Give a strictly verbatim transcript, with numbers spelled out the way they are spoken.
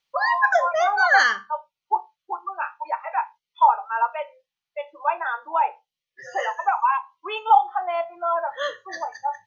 ว้ายมันตื่นเต้นอ่ะพุดพุดมึงอ่ะกูอยากให้แบบถอดออกมาแล้วเป็นเป็นชุดว่ายน้ำด้วยเสร็จแล้วก็แบบว่าวิ่งลงทะเลไปเลยแบบสวยแบบ